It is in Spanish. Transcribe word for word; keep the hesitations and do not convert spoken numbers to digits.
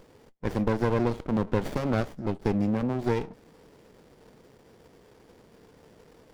pues en vez de verlos como personas, los terminamos de